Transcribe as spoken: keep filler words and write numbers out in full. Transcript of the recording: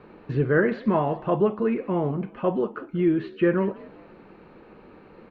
It is a very small, publicly owned, public-use general